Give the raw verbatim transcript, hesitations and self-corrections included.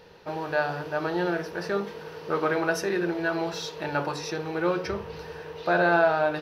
La, la mañana de la expresión, luego corrimos la serie, terminamos en la posición número ocho para